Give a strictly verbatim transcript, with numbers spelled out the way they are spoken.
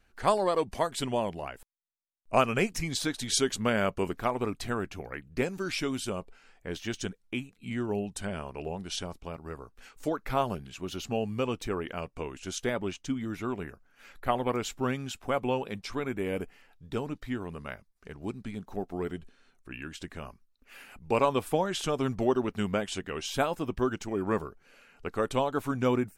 Colorado Parks and Wildlife. On an eighteen sixty-six map of the Colorado Territory, Denver shows up as just an eight-year-old town along the South Platte River. Fort Collins was a small military outpost established two years earlier. Colorado Springs, Pueblo, and Trinidad don't appear on the map and wouldn't be incorporated for years to come. But on the far southern border with New Mexico, south of the Purgatory River, the cartographer noted